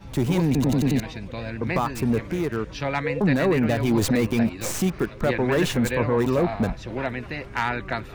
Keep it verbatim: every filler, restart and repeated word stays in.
to him a box in the theater, knowing that he was making secret preparations for her elopement.